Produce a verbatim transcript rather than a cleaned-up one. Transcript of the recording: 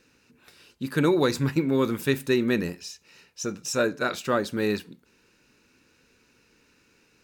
You can always make more than fifteen minutes. So, so that strikes me as